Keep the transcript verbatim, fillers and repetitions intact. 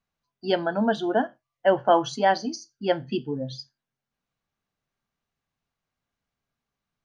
i en menor mesura eufausiacis i amfípodes.